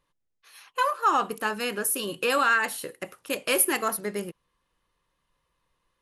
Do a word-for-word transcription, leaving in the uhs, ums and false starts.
É um hobby, tá vendo? Assim, eu acho. É porque esse negócio de beber